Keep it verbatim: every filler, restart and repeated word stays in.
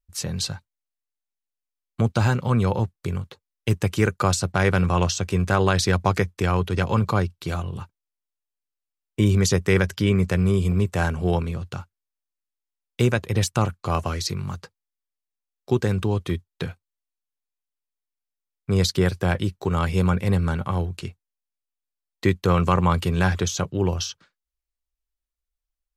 itsensä. Mutta hän on jo oppinut, että kirkkaassa päivänvalossakin tällaisia pakettiautoja on kaikkialla. Ihmiset eivät kiinnitä niihin mitään huomiota. Eivät edes tarkkaavaisimmat. Kuten tuo tyttö. Mies kiertää ikkunaa hieman enemmän auki. Tyttö on varmaankin lähdössä ulos.